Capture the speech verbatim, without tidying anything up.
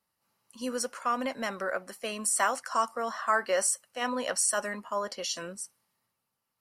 He was a prominent member of the famed South Cockerell-Hargis family of Southern politicians.